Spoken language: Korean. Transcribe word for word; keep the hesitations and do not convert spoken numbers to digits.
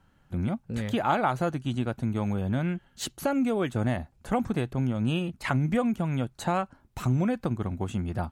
거든요. 특히 네. 알 아사드 기지 같은 경우에는 십삼 개월 전에 트럼프 대통령이 장병 격려차 방문했던 그런 곳입니다.